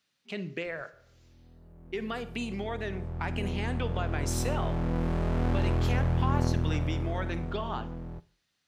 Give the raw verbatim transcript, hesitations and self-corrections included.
can bear. It might be more than I can handle by myself, but it can't possibly be more than God.